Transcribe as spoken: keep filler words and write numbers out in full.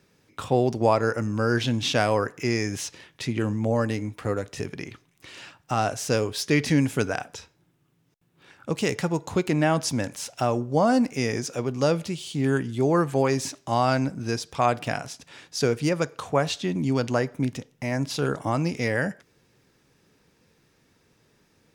cold water immersion shower is to your morning productivity. Uh, so stay tuned for that. Okay, a couple quick announcements. Uh, one is I would love to hear your voice on this podcast. So if you have a question you would like me to answer on the air,